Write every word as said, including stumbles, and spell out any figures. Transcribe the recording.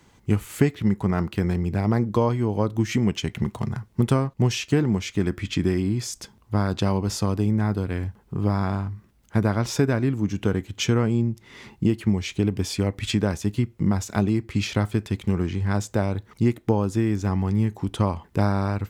یا فکر میکنم که نمیده. من گاهی اوقات گوشیمو چک میکنم. منتها مشکل مشکل پیچیده است و جواب ساده ای نداره و حداقل سه دلیل وجود داره که چرا این یک مشکل بسیار پیچیده است. یکی مسئله پیشرفت تکنولوژی هست در یک بازه زمانی کوتاه، در